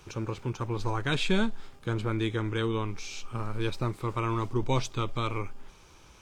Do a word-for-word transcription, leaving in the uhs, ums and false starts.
Som responsables de la Caixa, que ens van dir que en breu doncs, eh, ja estan preparant una proposta per,